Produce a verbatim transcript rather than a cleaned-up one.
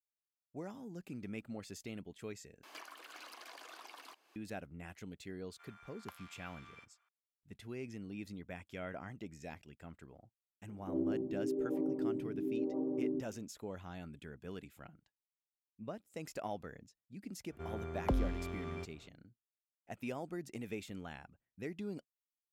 We're all looking to make more sustainable choices. Use out of natural materials could pose a few challenges. The twigs and leaves in your backyard aren't exactly comfortable. And while mud does perfectly contour the feet, it doesn't score high on the durability front. But thanks to Allbirds, you can skip all the backyard experimentation. At the Allbirds Innovation Lab, they're doing